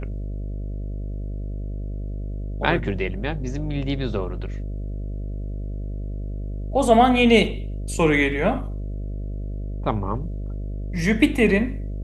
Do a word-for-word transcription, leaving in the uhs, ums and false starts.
Merkür diyelim ya. Bizim bildiğimiz doğrudur. O zaman yeni soru geliyor. Tamam. Jüpiter'in